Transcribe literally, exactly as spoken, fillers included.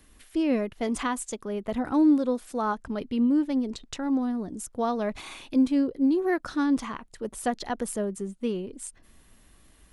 feared fantastically that her own little flock might be moving into turmoil and squalor, into nearer contact with such episodes as these.